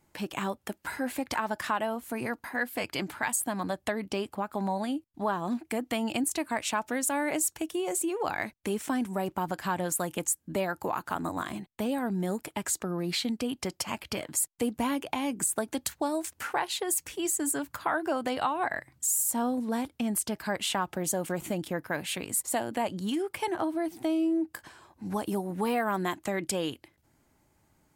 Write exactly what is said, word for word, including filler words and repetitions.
Pick out the perfect avocado for your perfect impress them on the third date guacamole? Well, good thing Instacart shoppers are as picky as you are. They find ripe avocados like it's their guac on the line. They are milk expiration date detectives. They bag eggs like the twelve precious pieces of cargo they are. So let Instacart shoppers overthink your groceries so that you can overthink what you'll wear on that third date.